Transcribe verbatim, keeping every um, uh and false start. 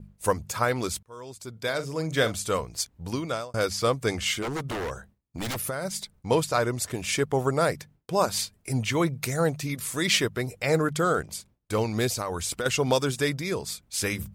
From timeless pearls to dazzling gemstones, Blue Nile has something she'll adore. Need it fast? Most items can ship overnight. Plus, enjoy guaranteed free shipping and returns. Don't miss our special Mother's Day deals. Save